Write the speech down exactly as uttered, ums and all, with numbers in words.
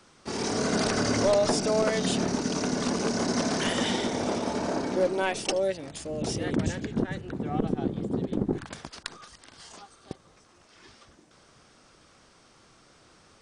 Full of storage. Good, nice floors, and it's full of seats. Why don't you tighten the throttle how it used to be?